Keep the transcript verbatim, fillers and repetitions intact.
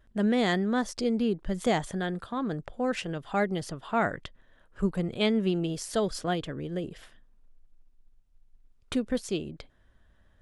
The man must indeed possess an uncommon portion of hardness of heart, who can envy me so slight a relief. To proceed.